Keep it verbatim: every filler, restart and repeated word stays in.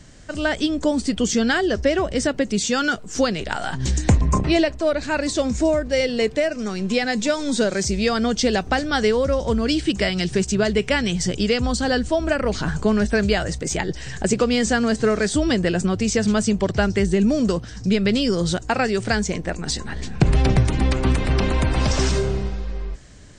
inconstitucional, pero esa petición fue negada. Y el actor Harrison Ford, el eterno Indiana Jones, recibió anoche la Palma de Oro honorífica en el Festival de Cannes. Iremos a la alfombra roja con nuestra enviada especial. Así comienza nuestro resumen de las noticias más importantes del mundo. Bienvenidos a Radio Francia Internacional.